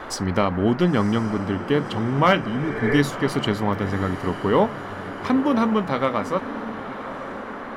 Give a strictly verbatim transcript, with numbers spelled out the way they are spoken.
있습니다. 모든 영령분들께 정말 너무 고개 숙여서 죄송하다는 생각이 들었고요. 한 분 한 분 다가가서